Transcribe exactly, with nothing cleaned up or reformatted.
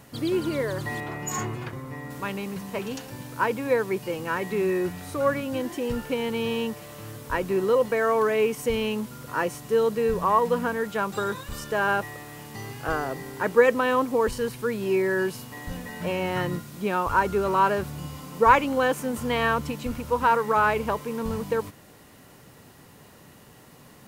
Be here. My name is Peggy. I do everything. I do sorting and team pinning. I do little barrel racing. I still do all the hunter jumper stuff. Uh, I bred my own horses for years, and you know, I do a lot of riding lessons now, teaching people how to ride, helping them with their